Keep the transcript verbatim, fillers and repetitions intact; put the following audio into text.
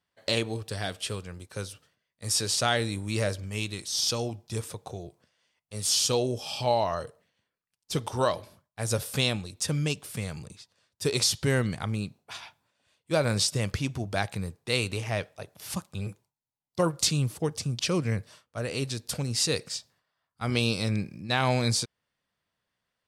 able to have children, because in society we has made it so difficult and so hard to grow as a family, to make families, to experiment. I mean, you got to understand, people back in the day, they had like fucking thirteen, fourteen children by the age of twenty-six. I mean, and now in